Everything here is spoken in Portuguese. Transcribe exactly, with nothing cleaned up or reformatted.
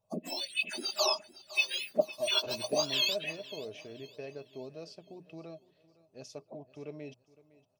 Ele tem muito a ver, poxa. Ele pega toda essa cultura, essa cultura medieval